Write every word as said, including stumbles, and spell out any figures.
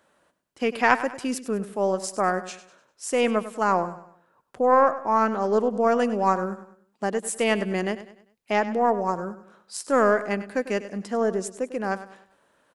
Take half a teaspoonful of starch, same of flour. Pour on a little boiling water, let it stand a minute, add more water, stir and cook it until it is thick enough